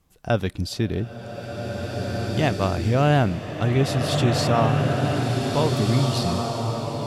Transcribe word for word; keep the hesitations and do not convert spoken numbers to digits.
ever considered. Yeah, but here I am. I guess it's just uh, part of the reason.